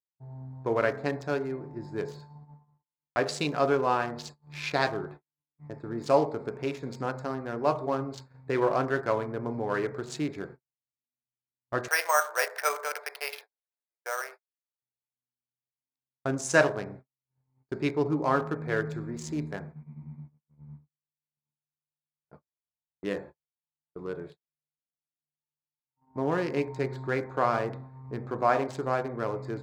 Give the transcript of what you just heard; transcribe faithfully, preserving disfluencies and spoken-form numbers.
But what I can tell you is this. I've seen other lives shattered as a result of the patients not telling their loved ones they were undergoing the Memoria procedure. Our trademark red code notification is very unsettling to people who aren't prepared to receive them. Yeah, the letters. Memoria Incorporated takes great pride in providing surviving relatives